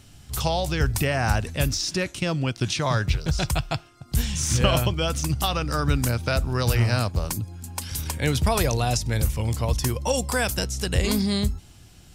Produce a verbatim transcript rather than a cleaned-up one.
call their dad and stick him with the charges. So yeah. That's not an urban myth. That really oh. happened. And it was probably a last minute phone call too. Oh crap, that's today. Mm-hmm.